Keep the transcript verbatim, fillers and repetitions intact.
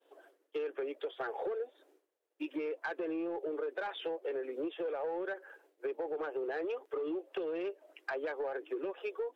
que es el proyecto Sanjones, y que ha tenido un retraso en el inicio de la obra de poco más de un año, producto de hallazgos arqueológicos